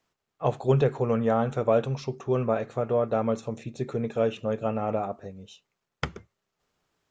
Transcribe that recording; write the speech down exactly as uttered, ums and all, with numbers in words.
Aufgrund der kolonialen Verwaltungsstrukturen war Ecuador damals vom Vizekönigreich Neugranada abhängig.